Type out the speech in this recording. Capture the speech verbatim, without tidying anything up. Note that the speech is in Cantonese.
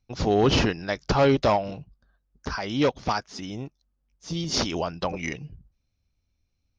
政府全力推動體育發展，支持運動員